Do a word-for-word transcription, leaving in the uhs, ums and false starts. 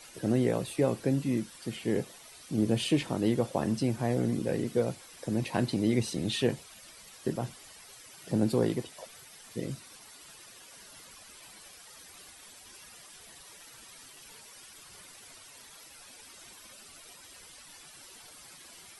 可能也要需要根据就是你的市场的一个环境，还有你的一个可能产品的一个形式，对吧？可能做一个调整。对。